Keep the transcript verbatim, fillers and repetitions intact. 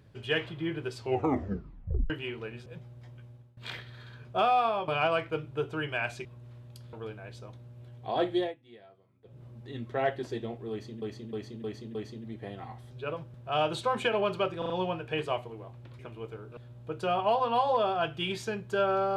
Subject you to this horror review, ladies. Oh, but I like the the three massy. Really nice though. I like the idea of them. In practice, they don't really seem really seem really seem really seem really seem to be paying off. Jedum. Uh, the Storm Shadow one's about the only one that pays off really well. Comes with her, but uh, all in all, uh, a decent. Uh,